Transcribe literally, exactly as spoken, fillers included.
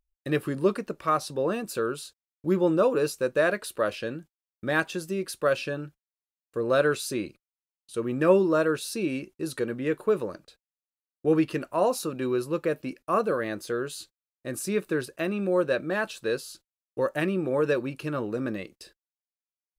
And if we look at the possible answers, we will notice that that expression matches the expression for letter C. So we know letter C is going to be equivalent. What we can also do is look at the other answers and see if there's any more that match this or any more that we can eliminate.